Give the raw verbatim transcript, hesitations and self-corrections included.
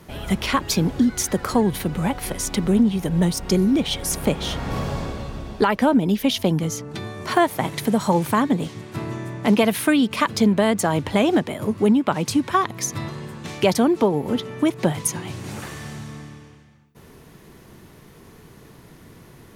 The captain eats the cold for breakfast to bring you the most delicious fish. Like our mini fish fingers, perfect for the whole family. And get a free Captain Birdseye Playmobil when you buy two packs. Get on board with Birdseye.